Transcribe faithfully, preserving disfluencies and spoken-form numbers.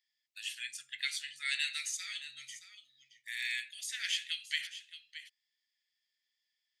das diferentes aplicações na área da saúde. É, qual você acha que é o perfil?